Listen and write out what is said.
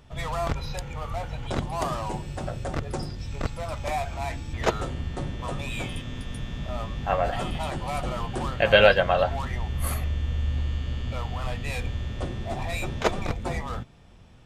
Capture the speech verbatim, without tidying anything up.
I'll be around to send you a message tomorrow. It's, it's been a bad night here for me. Um, ah, vale. I'm kind of glad that I reported es de la llamada. For you. So when I did, uh, hey, do me a favor.